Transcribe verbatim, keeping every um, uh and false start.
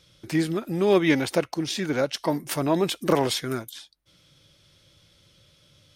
magnetisme no havien estat considerats com fenòmens relacionats.